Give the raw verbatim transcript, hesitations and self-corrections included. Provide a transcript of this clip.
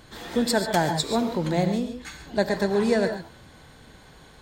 concertats o en conveni, la categoria de